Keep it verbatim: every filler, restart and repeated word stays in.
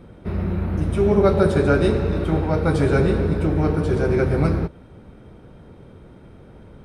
이쪽으로 갔다 제자리, 이쪽으로 갔다 제자리, 이쪽으로 갔다 제자리가 되면